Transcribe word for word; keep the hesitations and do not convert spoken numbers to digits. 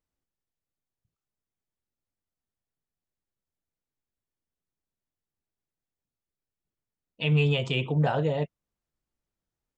Em nghe nhà chị cũng đỡ ghê.